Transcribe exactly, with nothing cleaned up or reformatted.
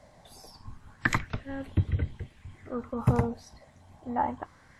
Localhost nine.